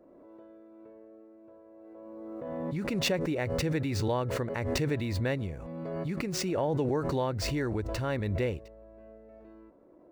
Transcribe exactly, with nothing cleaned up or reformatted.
You can check the activities log from Activities menu. You can see all the work logs here with time and date.